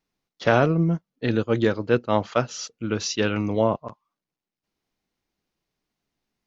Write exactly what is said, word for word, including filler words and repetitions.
Calme, il regardait en face le ciel noir.